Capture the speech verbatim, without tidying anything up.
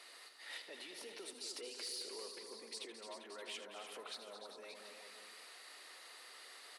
Now, do you think those mistakes or people being steered in the wrong direction or not focusing on one thing